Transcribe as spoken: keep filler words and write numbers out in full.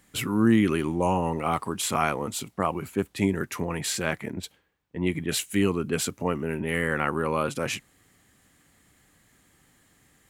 this really long, awkward silence of probably fifteen or twenty seconds, and you could just feel the disappointment in the air, and I realized I should